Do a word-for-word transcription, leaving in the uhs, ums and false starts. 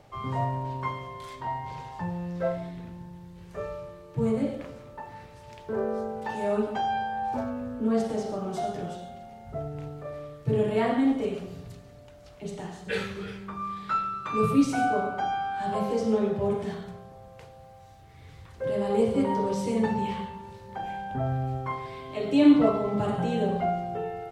Puede que hoy no estés por nosotros, pero realmente estás. Lo físico a veces no importa. Prevalece tu esencia. El tiempo compartido